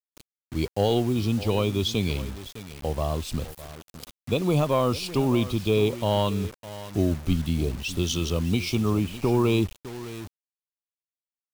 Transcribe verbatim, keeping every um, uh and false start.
We always enjoy the singing of Al Smith. Then we have our story today on obedience. This is a missionary story